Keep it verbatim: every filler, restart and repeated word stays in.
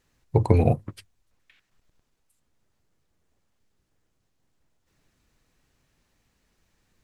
僕も。